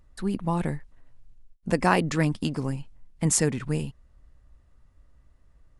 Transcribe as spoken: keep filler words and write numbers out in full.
Sweet water. The guide drank eagerly, and so did we.